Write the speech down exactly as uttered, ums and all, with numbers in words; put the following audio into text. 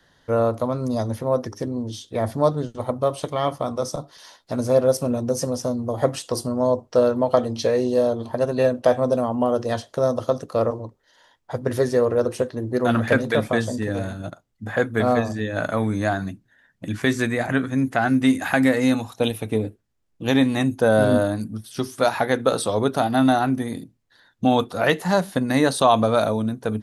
آه، كمان يعني في مواد كتير مش يعني في مواد مش بحبها بشكل عام في هندسة. يعني زي الرسم الهندسي مثلا ما بحبش التصميمات، آه، المواقع الإنشائية، الحاجات اللي هي بتاعت مدني وعمارة دي. عشان كده أنا دخلت الكهرباء. بحب الفيزياء والرياضة بشكل كبير انا بحب والميكانيكا، فعشان كده. الفيزياء، بحب اه. الفيزياء قوي يعني. الفيزياء دي عارف انت عندي حاجة ايه مختلفة كده، غير ان انت مم. بتشوف بقى حاجات بقى صعوبتها. ان انا عندي متعتها في ان هي صعبة بقى، وان انت